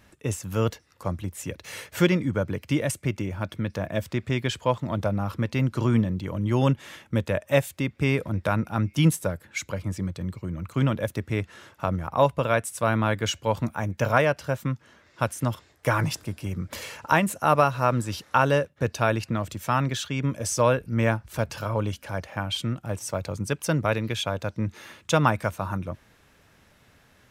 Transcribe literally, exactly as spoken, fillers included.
Es wird kompliziert. Für den Überblick. Die S P D hat mit der F D P gesprochen und danach mit den Grünen. Die Union mit der F D P und dann am Dienstag sprechen sie mit den Grünen. Und Grüne und F D P haben ja auch bereits zweimal gesprochen. Ein Dreiertreffen hat es noch gar nicht gegeben. Eins aber haben sich alle Beteiligten auf die Fahnen geschrieben. Es soll mehr Vertraulichkeit herrschen als zweitausendsiebzehn bei den gescheiterten Jamaika-Verhandlungen.